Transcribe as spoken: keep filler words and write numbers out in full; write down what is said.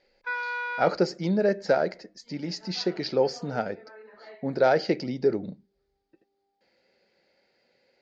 Auch das Innere zeigt stilistische Geschlossenheit und reiche Gliederung.